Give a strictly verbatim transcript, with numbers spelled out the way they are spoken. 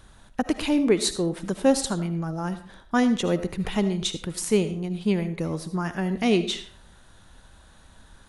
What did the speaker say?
At the Cambridge School, for the first time in my life, I enjoyed the companionship of seeing and hearing girls of my own age.